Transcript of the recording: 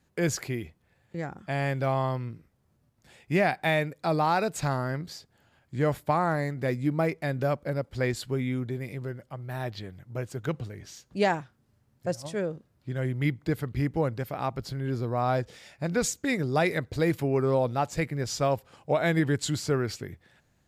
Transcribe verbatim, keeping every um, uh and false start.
is key. Yeah. And um, yeah, and a lot of times you'll find that you might end up in a place where you didn't even imagine, but it's a good place. Yeah, that's you know? true. You know, you meet different people and different opportunities arise, and just being light and playful with it all, not taking yourself or any of it too seriously.